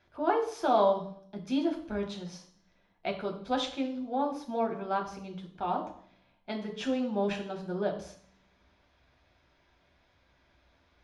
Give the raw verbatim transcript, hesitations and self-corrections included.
Quite so. A deed of purchase, echoed Plushkin, once more relapsing into thought and the chewing motion of the lips.